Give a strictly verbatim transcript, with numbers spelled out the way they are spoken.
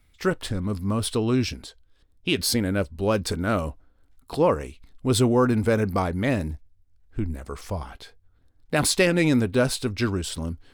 stripped him of most illusions. He had seen enough blood to know glory was a word invented by men who never fought. Now, standing in the dust of Jerusalem,